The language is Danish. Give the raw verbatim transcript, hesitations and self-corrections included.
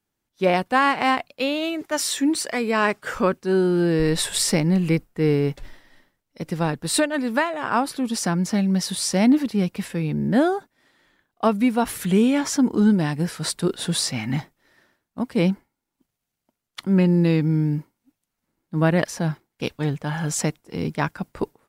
Ja, der er en, der synes, at jeg kottede Susanne lidt... Øh, at det var et besynderligt valg at afslutte samtalen med Susanne, fordi jeg ikke kan følge med. Og vi var flere, som udmærket forstod Susanne. Okay. Men øhm, nu var det altså Gabriel, der havde sat øh, Jakob på